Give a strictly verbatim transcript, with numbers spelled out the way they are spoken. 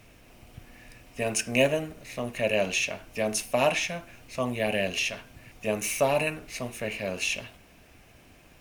Dians Gneven son Karelsha, Dians Farsha son Yarelsha, Dians Saren son Fechelsha.